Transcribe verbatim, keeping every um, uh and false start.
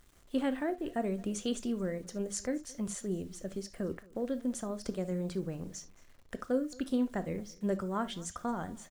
He had hardly uttered these hasty words when the skirts and sleeves of his coat folded themselves together into wings, the clothes became feathers, and the galoshes claws.